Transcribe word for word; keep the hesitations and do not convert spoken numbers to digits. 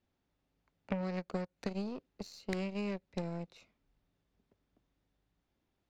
ольга три серия пять